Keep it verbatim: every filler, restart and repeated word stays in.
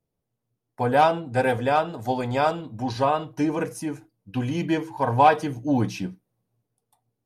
полян, деревлян, волинян, бужан, тиверців, дулібів, хорватів, уличів